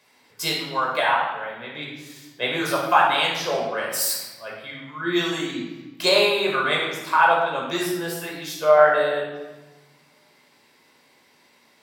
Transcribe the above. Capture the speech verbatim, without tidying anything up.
didn't work out, right? Maybe, maybe it was a financial risk, like you really gave, or maybe it was tied up in a business that you started.